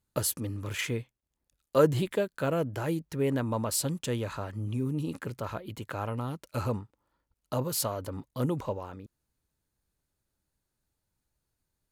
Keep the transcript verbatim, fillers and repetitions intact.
अस्मिन् वर्षे अधिककरदायित्वेन मम सञ्चयः न्यूनीकृतः इति कारणात् अहम् अवसादम् अनुभवामि।